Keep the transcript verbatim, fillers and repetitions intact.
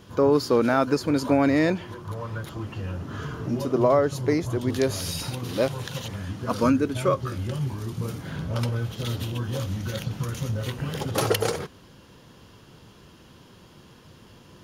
Those, so now this one is going in going next weekend. Into the large space that we just left up under the truck.